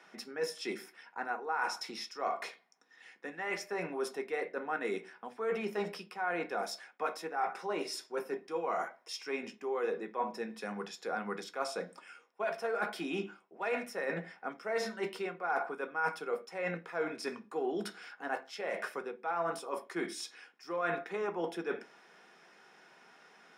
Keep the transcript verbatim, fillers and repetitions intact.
to mischief, and at last he struck. The next thing was to get the money, and where do you think he carried us but to that place with the door, the strange door that they bumped into and were, dis and were discussing. Whipped out a key, went in, and presently came back with a matter of ten pounds in gold and a cheque for the balance of Coos, drawing payable to the